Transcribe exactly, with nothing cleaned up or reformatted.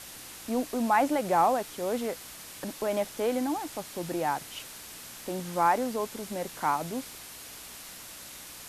E o, o mais legal é que hoje o N F T ele não é só sobre arte. Tem vários outros mercados